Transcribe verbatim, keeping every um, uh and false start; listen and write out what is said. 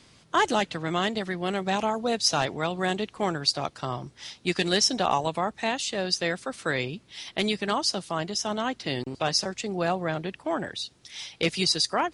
I'd like to remind everyone about our website, well rounded corners dot com. You can listen to all of our past shows there for free, and you can also find us on iTunes by searching Well Rounded Corners. If you subscribe